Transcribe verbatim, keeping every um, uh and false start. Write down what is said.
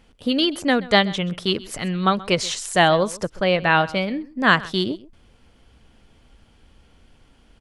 He needs no dungeon keeps and monkish cells to play about in, not he.